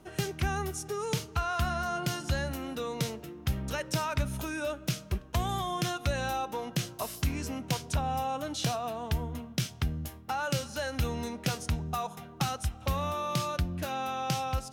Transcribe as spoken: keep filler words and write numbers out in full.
Wohin kannst du alle Sendungen drei Tage früher und ohne Werbung auf diesen Portalen schauen? Alle Sendungen kannst du auch als Podcast